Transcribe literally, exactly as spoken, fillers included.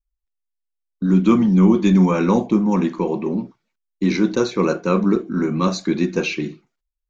Le domino dénoua lentement les cordons et jeta sur la table le masque détaché.